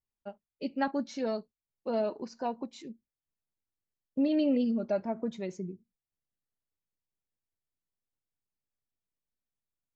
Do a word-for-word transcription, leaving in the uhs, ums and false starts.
इतना कुछ अ, अ, उसका कुछ मीनिंग नहीं होता था कुछ वैसे भी।